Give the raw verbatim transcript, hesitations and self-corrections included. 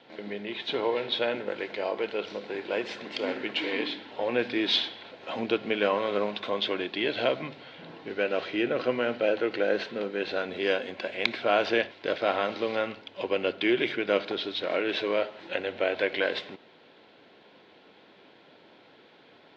Für mich nicht zu holen sein, weil ich glaube, dass wir die letzten zwei Budgets ohne dies hundert Millionen rund konsolidiert haben. Wir werden auch hier noch einmal einen Beitrag leisten, aber wir sind hier in der Endphase der Verhandlungen. Aber natürlich wird auch der Sozialressort einen Beitrag leisten.